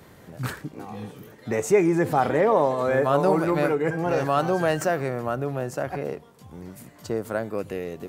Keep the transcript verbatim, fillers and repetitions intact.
No. Decía que hice farreo. Me manda un, un, me, me, me manda un mensaje, me manda un mensaje. Che, Franco, te, te